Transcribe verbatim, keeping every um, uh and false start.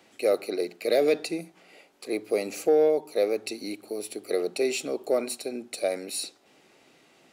calculate gravity. three point four, gravity equals to gravitational constant times